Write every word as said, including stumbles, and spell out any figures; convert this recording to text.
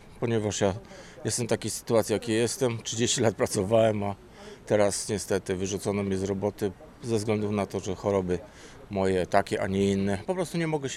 ponieważ ja jestem w takiej sytuacji, jakiej jestem. trzydzieści lat pracowałem, a teraz niestety wyrzucono mnie z roboty ze względu na to, że choroby moje takie, a nie inne. Po prostu nie mogę się